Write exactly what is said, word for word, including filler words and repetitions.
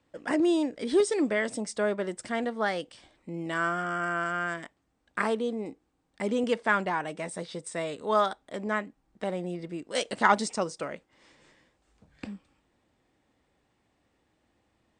I mean, here's an embarrassing story, but it's kind of like, nah, I didn't, I didn't get found out, I guess I should say. Well, not that I needed to be, wait, okay, I'll just tell the story.